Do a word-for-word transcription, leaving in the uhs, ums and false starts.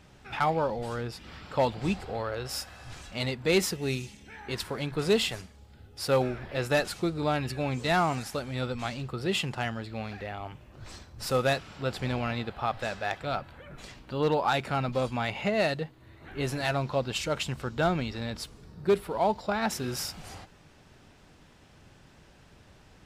power auras called weak auras, and it basically it's for Inquisition. So as that squiggly line is going down, it's letting me know that my Inquisition timer is going down. So that lets me know when I need to pop that back up. The little icon above my head is an add-on called Destruction for Dummies, and it's good for all classes